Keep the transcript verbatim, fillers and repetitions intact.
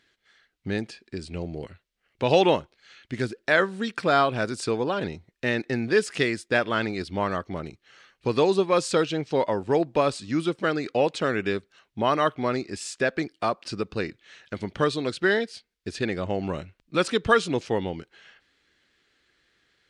Mint is no more. But hold on, because every cloud has its silver lining. And in this case, that lining is Monarch Money. For those of us searching for a robust, user-friendly alternative, Monarch Money is stepping up to the plate. And from personal experience, it's hitting a home run. Let's get personal for a moment.